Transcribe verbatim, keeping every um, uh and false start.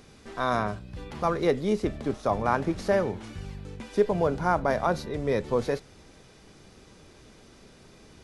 อาร์ ความละเอียด ยี่สิบจุดสอง ล้านพิกเซลชิปประมวลภาพ Bios Image Processor